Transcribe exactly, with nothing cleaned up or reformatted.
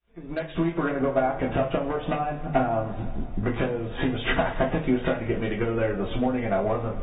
Next week we're going to go back and touch on verse nine um, because he was trying, I think he was trying to get me to go there this morning and I wasn't.